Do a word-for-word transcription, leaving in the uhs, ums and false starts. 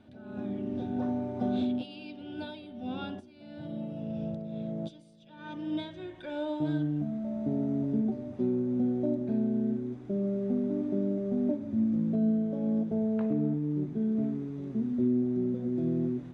Even though you want to, just try to never grow up.